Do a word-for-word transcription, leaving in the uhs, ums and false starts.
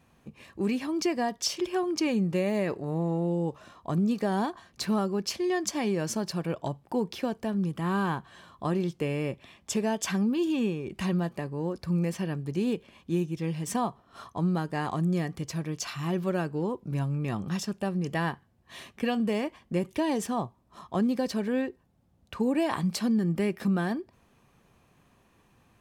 우리 형제가 칠형제인데, 오, 언니가 저하고 칠 년 차이여서 저를 업고 키웠답니다. 어릴 때 제가 장미희 닮았다고 동네 사람들이 얘기를 해서 엄마가 언니한테 저를 잘 보라고 명령하셨답니다. 그런데 냇가에서 언니가 저를 돌에 앉혔는데 그만